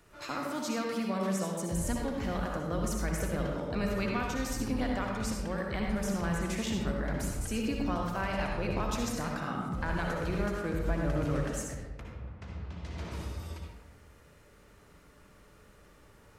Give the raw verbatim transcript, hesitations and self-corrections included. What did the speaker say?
Powerful G L P one results in a simple pill at the lowest price available. And with Weight Watchers, you can get doctor support and personalized nutrition programs. See if you qualify at weight watchers dot com. Ad not reviewed or approved by Novo Nordisk.